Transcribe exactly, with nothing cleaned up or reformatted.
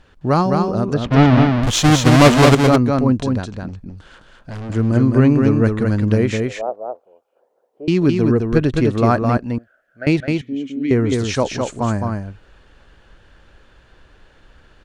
Raoul, Raoul at this moment perceived the muzzle of a gun pointed at him, and remembering the recommendation, he, with the rapidity of lightning, made his rear as the shot was fired.